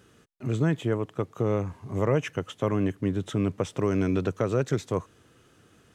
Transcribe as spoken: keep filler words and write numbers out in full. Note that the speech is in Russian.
Вы знаете, я вот как врач, как сторонник медицины, построенной на доказательствах,